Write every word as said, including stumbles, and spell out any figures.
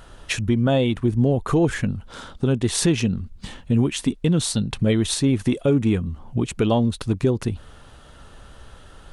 should be made with more caution than a decision in which the innocent may receive the odium which belongs to the guilty.